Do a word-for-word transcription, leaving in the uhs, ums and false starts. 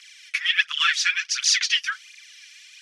Commuted the life sentence of sixty-three.